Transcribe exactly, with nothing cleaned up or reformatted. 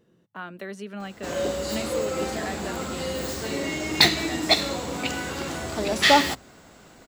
Um, there's even like a nice little Easter egg that the game.